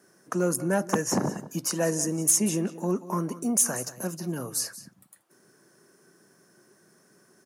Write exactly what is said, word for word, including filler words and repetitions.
Closed method utilizes an incision hole on the inside of the nose.